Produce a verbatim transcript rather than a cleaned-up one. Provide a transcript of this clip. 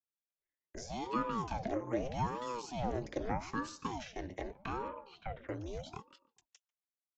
See deleted a Radio New Zealand commercial station and don't start for music.